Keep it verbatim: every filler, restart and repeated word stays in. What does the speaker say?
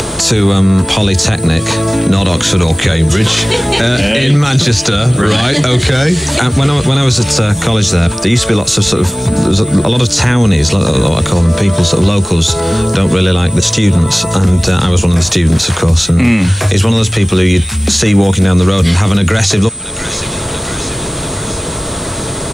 to um, Polytechnic, not Oxford or Cambridge, uh, hey. in Manchester, right? Okay. And when I when I was at uh, college there, there used to be lots of sort of there was a, a lot of townies, what I call them, people sort of locals don't really like the students, and uh, I was one of the students, of course, and mm. he's one of those people who you see walking down the road and have an aggressive look.